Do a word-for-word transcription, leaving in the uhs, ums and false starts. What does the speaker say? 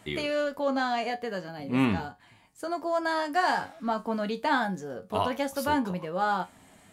っていうコーナーやってたじゃないですか、うん、そのコーナーが、まあ、このリターンズポッドキャスト番組では